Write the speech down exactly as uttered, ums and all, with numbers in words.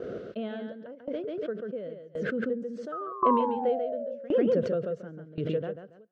And I think for kids who've been so, I mean, they've been trained to focus on the future. That's